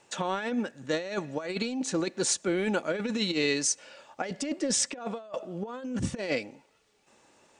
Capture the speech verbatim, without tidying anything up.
time there waiting to lick the spoon over the years, I did discover one thing.